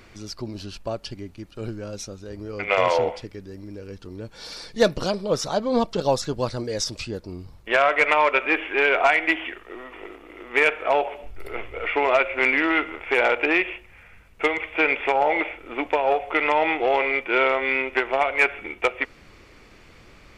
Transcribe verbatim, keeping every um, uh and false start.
dieses komische Sparticket gibt, oder wie heißt das irgendwie? Oder genau. Ticket irgendwie in der Richtung, ne? Ja, ein brandneues Album habt ihr rausgebracht am ersten vierten Ja, genau, das ist äh, eigentlich äh, wäre es auch äh, schon als Vinyl fertig. fünfzehn Songs, super aufgenommen und ähm, wir warten jetzt, dass die